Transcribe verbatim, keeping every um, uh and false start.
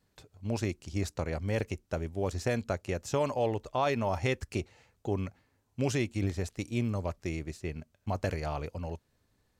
musiikkihistorian merkittävin vuosi sen takia, että se on ollut ainoa hetki, kun musiikillisesti innovatiivisin materiaali on ollut